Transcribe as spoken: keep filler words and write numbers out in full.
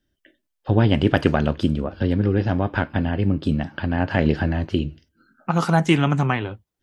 เพราะว่าอย่างที่ปัจจุบันเรากินอยู่อะเรายังไม่รู้ด้วยซ้ำว่าผักคะน้าที่มึงกินอะคะน้าไทยหรือคะน้าจีนอ้าวแล้วคะน้าจีนแล้วมันทำไมเหรอ